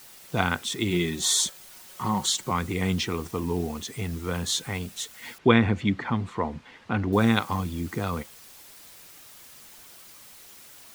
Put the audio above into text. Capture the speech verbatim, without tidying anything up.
that is asked by the angel of the Lord in verse eight. Where have you come from, and where are you going?